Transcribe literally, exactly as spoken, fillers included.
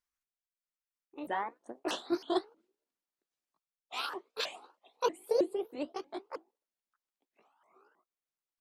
Esatto. Sì, sì, sì.